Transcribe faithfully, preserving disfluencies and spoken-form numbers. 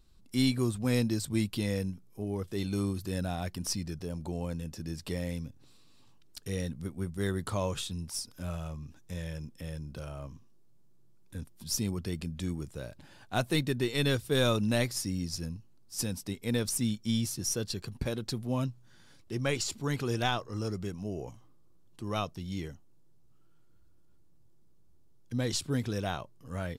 Eagles win this weekend, or if they lose, then I can see that them going into this game, and we're very cautious um, and and um, and seeing what they can do with that. I think that the N F L next season, since the N F C East is such a competitive one, they may sprinkle it out a little bit more throughout the year. It may sprinkle it out, right?